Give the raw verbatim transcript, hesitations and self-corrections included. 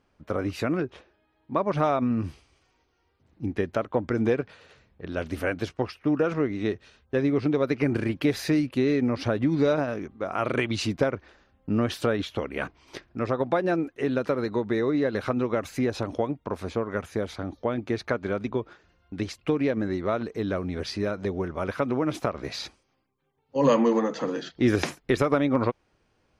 tradicional. Vamos a um, intentar comprender las diferentes posturas, porque ya digo, es un debate que enriquece y que nos ayuda a revisitar nuestra historia. Nos acompañan en la tarde COPE hoy Alejandro García San Juan, profesor García San Juan, que es catedrático de Historia Medieval en la Universidad de Huelva. Alejandro, buenas tardes. Hola, muy buenas tardes. Y está también con nosotros